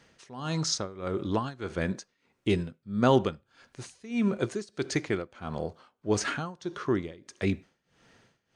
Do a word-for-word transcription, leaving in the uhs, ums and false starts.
Flying Solo live event in Melbourne. The theme of this particular panel was how to create a